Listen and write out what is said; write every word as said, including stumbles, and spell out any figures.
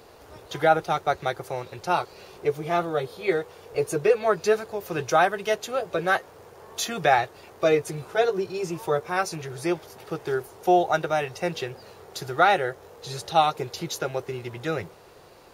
to grab a talkback microphone and talk. If we have it right here, it's a bit more difficult for the driver to get to it, but not too bad. But it's incredibly easy for a passenger who's able to put their full undivided attention to the rider to just talk and teach them what they need to be doing.